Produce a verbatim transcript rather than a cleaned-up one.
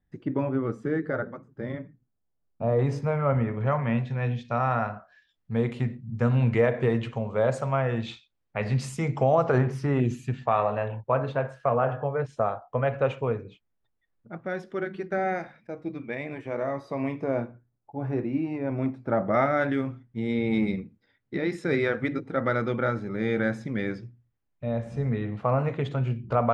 E que bom ver você, cara. Quanto tempo? É isso, né, meu amigo? Realmente, né? A gente está meio que dando um gap aí de conversa, mas a gente se encontra, a gente se, se fala, né? A gente não pode deixar de se falar, de conversar. Como é que tá as coisas? Rapaz, por aqui tá, tá tudo bem no geral, só muita correria, muito trabalho e, e é isso aí, a vida do trabalhador brasileiro é assim mesmo. É assim mesmo. Falando em questão de trabalho